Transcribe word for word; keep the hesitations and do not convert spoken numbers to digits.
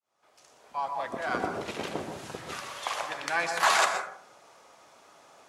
Hawk like that. Get a nice